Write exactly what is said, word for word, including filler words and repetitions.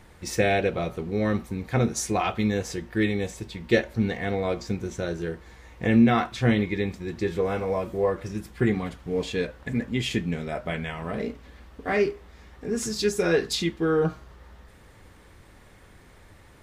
be sad about the warmth and kind of the sloppiness or grittiness that you get from the analog synthesizer. And I'm not trying to get into the digital analog war because it's pretty much bullshit, and you should know that by now, right? Right? And this is just a cheaper